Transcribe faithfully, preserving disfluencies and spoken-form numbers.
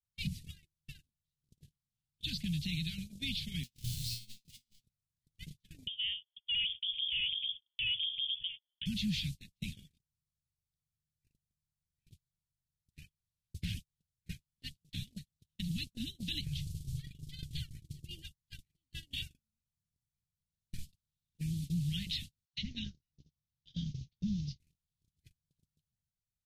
Just going to take it down to the beach for me. Don't you shut that thing off. It'll wake the whole village. All right. Eva.